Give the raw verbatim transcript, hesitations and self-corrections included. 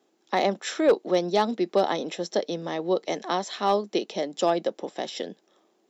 I am thrilled when young people are interested in my work and ask how they can join the profession